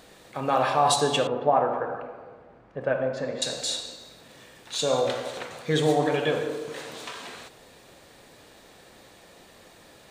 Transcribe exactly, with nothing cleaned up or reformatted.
I'm not a hostage of a plotter printer, if that makes any sense. So here's what we're going to do.